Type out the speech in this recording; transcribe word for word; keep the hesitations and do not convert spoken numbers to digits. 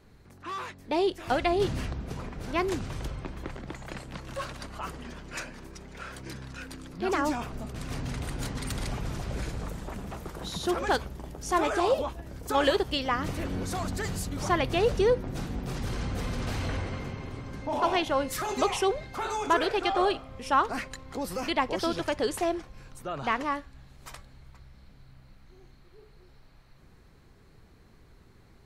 Đây, ở đây. Nhanh. Thế nào? Súng thật. Sao lại cháy? Ngọn lửa thật kỳ lạ. Sao lại cháy chứ? Không hay rồi. Mất súng. Bao đuổi theo cho tôi. Rõ. Đưa đạn cho tôi, tôi phải thử xem. Đạn à?